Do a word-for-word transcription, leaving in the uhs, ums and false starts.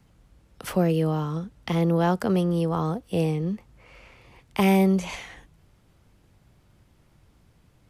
for you all and welcoming you all in. And